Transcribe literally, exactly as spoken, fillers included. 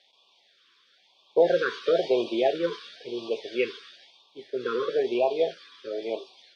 Fue redactor del diario El Independiente y fundador del diario La Unión.